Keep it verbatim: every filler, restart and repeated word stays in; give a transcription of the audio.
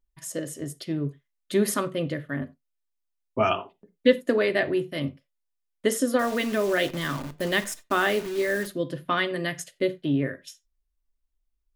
access is to do something different. Wow. Shift the way that we think. This is our window right now. The next five years will define the next fifty years.